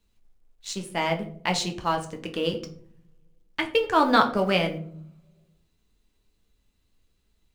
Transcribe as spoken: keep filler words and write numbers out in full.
she said, as she paused at the gate. "I think I'll not go in."